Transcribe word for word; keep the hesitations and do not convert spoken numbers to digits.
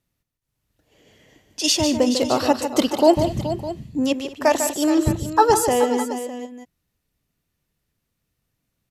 Dzisiaj będzie o hat-tricku, nie piłkarskim, a weselnym.